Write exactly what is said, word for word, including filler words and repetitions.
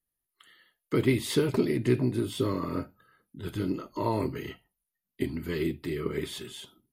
But he certainly didn't desire that an army invade the oasis.